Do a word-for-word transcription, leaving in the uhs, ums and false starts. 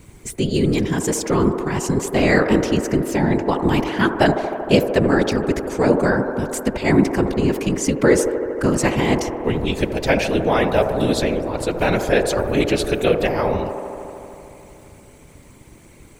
The union has a strong presence there, and he's concerned what might happen if the merger with Kroger, that's the parent company of King Soopers, goes ahead. We, we could potentially wind up losing lots of benefits. Our wages could go down.